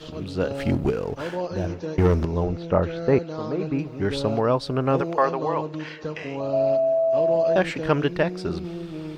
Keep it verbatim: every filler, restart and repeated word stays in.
if you will, that you're in the Lone Star State, or maybe you're somewhere else in another part of the world. Actually come to Texas.